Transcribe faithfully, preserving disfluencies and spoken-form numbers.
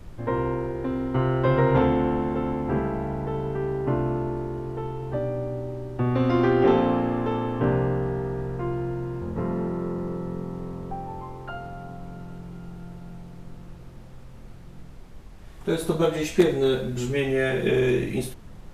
To jest to bardziej śpiewne brzmienie instrumentu.